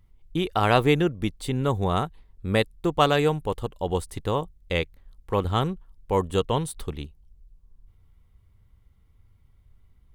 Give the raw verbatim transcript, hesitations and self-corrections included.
ই আৰাভেনুত বিচ্ছিন্ন হোৱা মেট্টুপালায়ম পথত অৱস্থিত এক প্ৰধান পৰ্যটনস্থলী।